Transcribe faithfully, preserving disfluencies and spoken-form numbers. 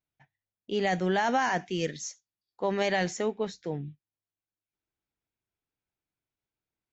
i l'adulava a tirs, com era el seu costum.